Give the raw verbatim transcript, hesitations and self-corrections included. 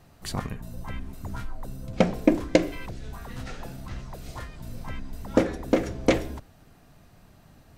on it.